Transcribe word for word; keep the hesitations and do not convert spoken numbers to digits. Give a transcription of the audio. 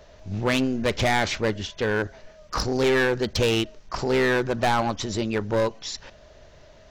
ring the cash register, clear the tape, clear the balances in your books,